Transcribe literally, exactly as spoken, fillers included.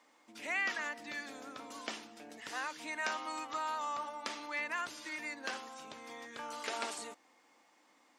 can I do? And how can I move on when I'm still in love with you? 'Cause if